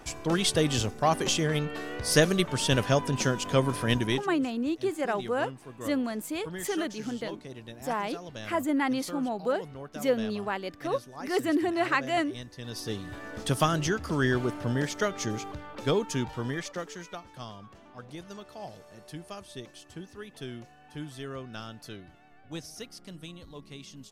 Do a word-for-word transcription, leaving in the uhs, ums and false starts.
Three stages of profit sharing, seventy percent of health insurance covered for individuals. खमायनायनि गेजेरावबो जों मोनसे solo दिहुनदों जाय खाजोनानि समावबो जोंनि वालेटखौ गोजोन होनो हागोन. To find your career with Premier Structures, go to premier structures dot com or give them a call at two five six, two three two, two zero nine two. With six convenient locations